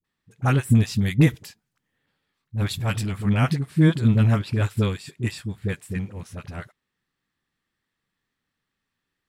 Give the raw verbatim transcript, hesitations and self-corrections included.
alles nicht mehr gibt. Dann habe ich ein paar Telefonate geführt und dann habe ich gedacht, so, ich, ich rufe jetzt den Ostertag.